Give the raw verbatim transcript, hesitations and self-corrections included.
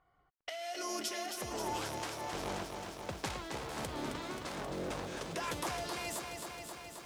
E luce fu da